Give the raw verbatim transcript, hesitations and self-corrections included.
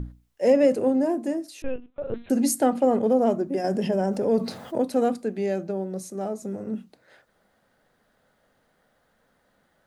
Evet, o nerede? Şu Sırbistan falan oralarda bir yerde herhalde. O, o tarafta bir yerde olması lazım onun.